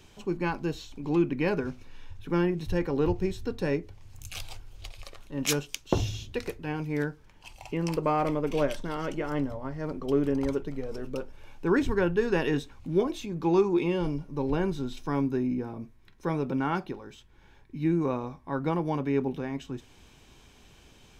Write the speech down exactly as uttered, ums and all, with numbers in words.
Once we've got this glued together, so we're going to need to take a little piece of the tape and just stick it down here in the bottom of the glass. Now, yeah, I know I haven't glued any of it together, but the reason we're going to do that is once you glue in the lenses from the um, from the binoculars, you uh, are going to want to be able to actually